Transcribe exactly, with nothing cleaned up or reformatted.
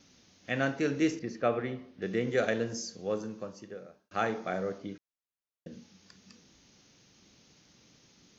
And until this discovery, the danger islands wasn't considered a high priority.